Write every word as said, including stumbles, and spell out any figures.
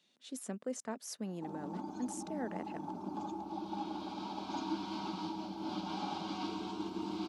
She simply stopped swinging a moment and stared at him.